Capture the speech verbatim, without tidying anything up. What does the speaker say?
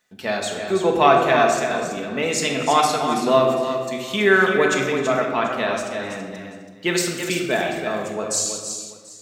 Podcast or Google Podcast. That would be amazing and awesome. We'd love to hear what you think about our podcast and give us some feedback of what's